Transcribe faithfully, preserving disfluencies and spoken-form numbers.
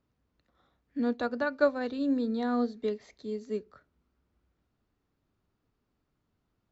ну тогда говори меня узбекский язык